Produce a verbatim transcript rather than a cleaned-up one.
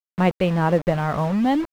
Might they not have been our own men?